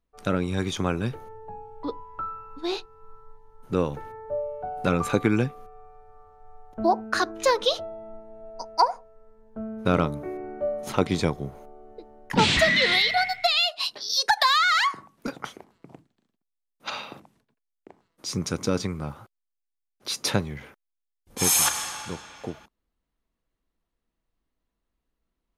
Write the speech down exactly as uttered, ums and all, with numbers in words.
나랑 이야기 좀 할래? 왜? 너 나랑 사귈래? 뭐? 갑자기? 어? 나랑 사귀자고. 갑자기 왜 이러는데? 이거 나! 진짜 짜증나. 지찬율. 대주, 너 꼭